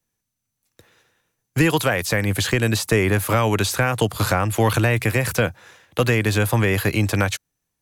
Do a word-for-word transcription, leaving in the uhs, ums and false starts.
Wereldwijd zijn in verschillende steden vrouwen de straat opgegaan voor gelijke rechten. Dat deden ze vanwege internationale